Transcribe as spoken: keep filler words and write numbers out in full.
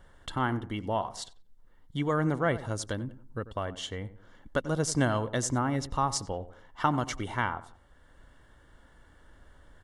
time to be lost. "You are in the right, husband," replied she, "but let us know, as nigh as possible, how much we have."